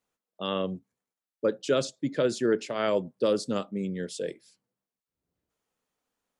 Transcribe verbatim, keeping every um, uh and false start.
Um, but just because you're a child does not mean you're safe.